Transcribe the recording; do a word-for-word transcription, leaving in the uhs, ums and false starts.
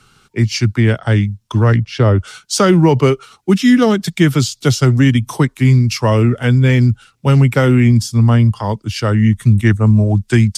It should be a, a great show. So, Robert, would you like to give us just a really quick intro, and then when we go into the main part of the show, you can give a more detailed